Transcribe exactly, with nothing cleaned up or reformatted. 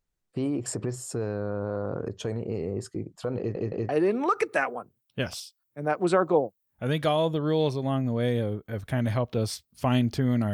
في اكسبريس تشايني I didn't look at that one. Yes. And that was our goal. I think all the rules along the way have, have kind of helped us fine tune our